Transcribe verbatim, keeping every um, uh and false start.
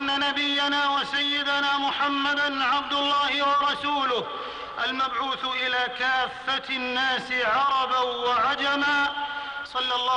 أن نبينا وسيدنا محمدًا عبد الله ورسوله المبعوث إلى كافة الناس عربًا وعجمًا صلى الله